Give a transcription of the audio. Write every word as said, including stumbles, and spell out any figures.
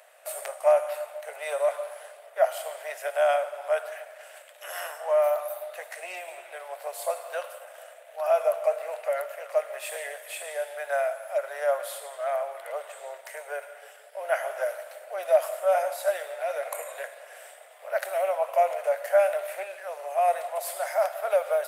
صدقات كبيرة يحصل في ثناء ومدح وتكريم للمتصدق، وهذا قد يوقع في قلب شيء شيئا من الرياء والسمعة والعجب والكبر ونحو ذلك، وإذا أخفاها سلم من هذا كله. ولكن العلماء قالوا إذا كان في الإظهار مصلحة فلا بأس.